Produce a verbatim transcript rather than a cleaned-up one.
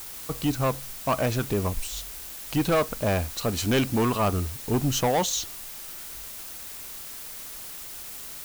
og GitHub og Azure DevOps. GitHub er traditionelt målrettet open source,